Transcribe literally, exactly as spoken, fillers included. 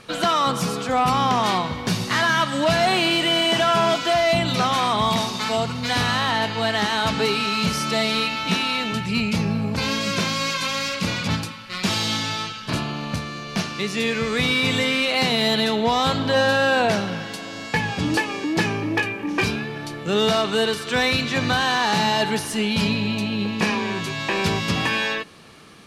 On so strong, and I've waited all day long for tonight when I'll be staying here with you. Is it really any wonder the love that a stranger might receive?